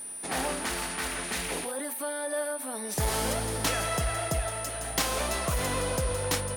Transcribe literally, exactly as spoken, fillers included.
What if our love runs out?